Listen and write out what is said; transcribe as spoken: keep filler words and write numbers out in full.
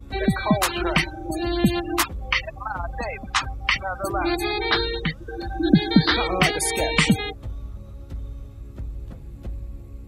It's cold truck. Ah, David. Another line. Something like a sketch.